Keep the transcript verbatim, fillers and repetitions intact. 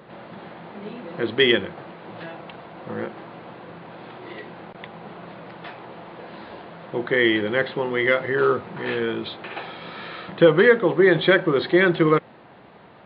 There's B in it. Alright. Okay, the next one we got here is to have vehicles being checked with a scan tool